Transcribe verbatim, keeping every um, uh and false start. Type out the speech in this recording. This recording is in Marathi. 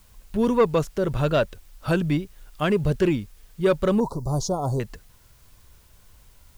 पूर्व बस्तर भागात हल्बी आणि भतरी या प्रमुख भाषा आहेत.